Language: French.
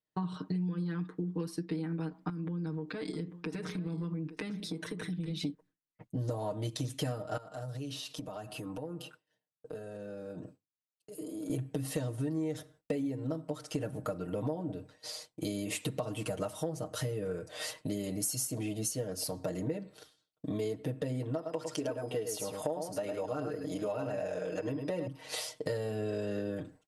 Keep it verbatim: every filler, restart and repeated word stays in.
les moyens pour se payer un, un bon avocat, et peut-être il va avoir une peine qui est très très rigide. Non, mais quelqu'un, un, un riche qui braque une banque, euh, il peut faire venir payer n'importe quel avocat de le monde. Et je te parle du cas de la France. Après, euh, les, les systèmes judiciaires ne sont pas les mêmes. Mais il peut payer n'importe quel avocat ici en France, bah, il aura, il aura la, la même peine. Euh,